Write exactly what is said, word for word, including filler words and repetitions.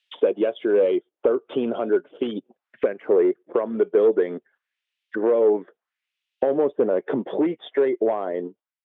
said yesterday, thirteen hundred feet essentially from the building, drove almost in a complete straight line